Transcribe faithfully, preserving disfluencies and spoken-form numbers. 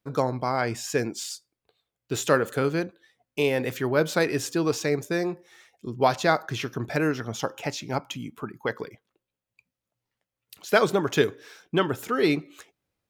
gone by since the start of COVID. And if your website is still the same thing, watch out because your competitors are going to start catching up to you pretty quickly. So that was number two. Number three